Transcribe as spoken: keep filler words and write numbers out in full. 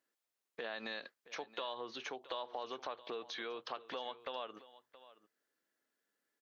Yani çok daha hızlı, çok daha fazla takla atıyor. Takla makla vardı.